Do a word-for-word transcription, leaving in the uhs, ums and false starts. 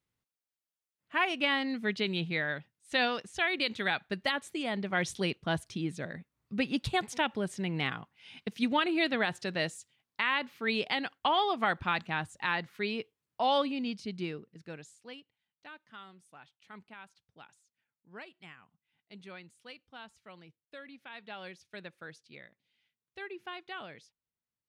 Hi again, Virginia here. So sorry to interrupt, but that's the end of our Slate Plus teaser. But you can't stop listening now. If you want to hear the rest of this ad-free and all of our podcasts ad-free, all you need to do is go to slate.com slash Trumpcast Plus right now and join Slate Plus for only thirty-five dollars for the first year. thirty-five dollars.